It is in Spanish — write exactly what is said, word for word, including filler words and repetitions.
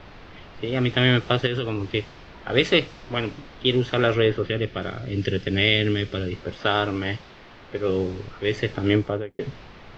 Sí, a mí también me pasa eso, como que a veces, bueno, quiero usar las redes sociales para entretenerme, para dispersarme, pero a veces también pasa que